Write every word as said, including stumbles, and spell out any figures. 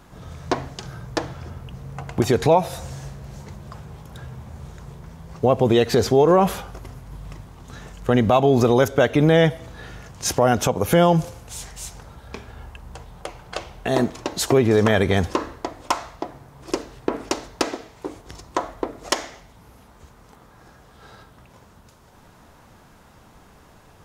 With your cloth, wipe all the excess water off. For any bubbles that are left back in there, spray on top of the film and squeegee them out again.